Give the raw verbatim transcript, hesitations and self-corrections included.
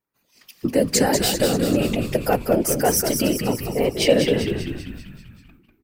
The judge terminated the couple's custody of their children.